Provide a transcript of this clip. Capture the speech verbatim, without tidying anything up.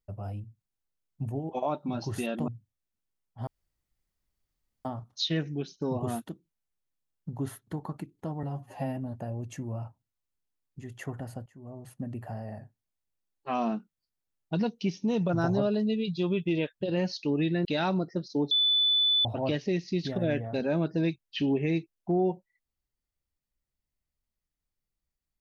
भाई वो बहुत मस्त यार। गुस्तो। हाँ हाँ। शेफ गुस्तो, हाँ। गुस्तो। गुस्तो का कितना बड़ा फैन होता है वो चूहा, जो छोटा सा चूहा उसमें दिखाया है। हाँ, मतलब किसने, बनाने बहुत वाले ने भी, जो भी डायरेक्टर है, स्टोरी लाइन क्या मतलब सोच, और बहुत कैसे इस चीज को प्यारी ऐड कर यार। रहा है, मतलब एक चूहे को